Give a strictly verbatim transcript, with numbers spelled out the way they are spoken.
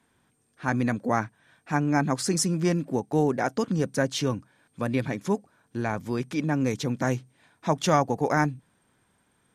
hai mươi năm qua, hàng ngàn học sinh sinh viên của cô đã tốt nghiệp ra trường và niềm hạnh phúc là với kỹ năng nghề trong tay, học trò của cô An